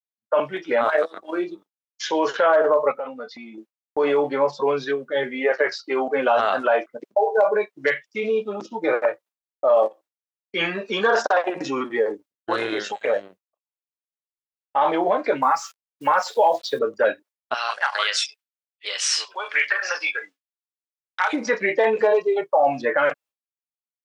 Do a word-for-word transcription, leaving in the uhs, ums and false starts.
Completely એમાં કોઈ જ શોષા એવા પ્રકારનું નથી, કોઈ એવું ગેમ ઓફ થ્રોન્સ જેવું કઈ વીએફએક્સ કે એવું કઈ લાર્જ લાઈફ નથી. બહુ આપણે વ્યક્તિની પેલું શું કહેવાય ઇનર સાઇડ જોઈ રહ્યા, કોઈ શું કહેવાય આમ એવું હોય કે માસ્ક માસ્ક ઓફ છે બધા જ, કોઈ પ્રિટેન્ડ નથી કરી. ખાલી જે પ્રિટેન્ડ કરે છે એ ટોમ છે, કારણ